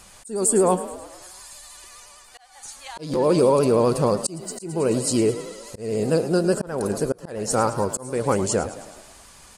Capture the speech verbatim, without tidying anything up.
是哦是哦，有有有有，进进步了一阶。诶、欸，那那那看来我的这个泰雷莎好装备换一下。